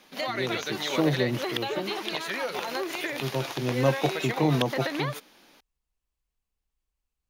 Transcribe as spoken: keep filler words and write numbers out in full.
Пар идет от него. Не, серьезно? N'importe quand, n'importe où.